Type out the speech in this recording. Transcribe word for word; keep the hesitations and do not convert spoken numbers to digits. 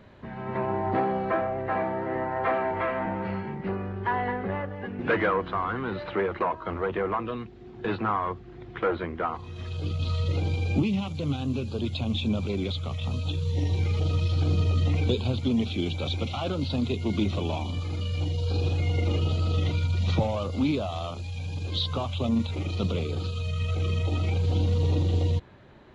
Big Old Time is three o'clock and Radio London is now closing down. We have demanded the retention of Radio Scotland. It has been refused us, but I don't think it will be for long. For we are Scotland the Brave.